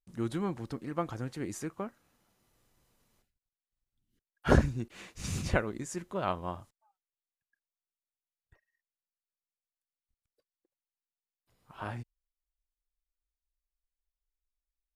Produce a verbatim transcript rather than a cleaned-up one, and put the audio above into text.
요즘은 보통 일반 가정집에 있을걸? 아니, 진짜로 있을 거야, 아마. 아이,